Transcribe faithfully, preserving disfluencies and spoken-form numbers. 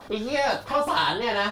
ไอ้เหี้ยข้าวสารเนี่ยนะ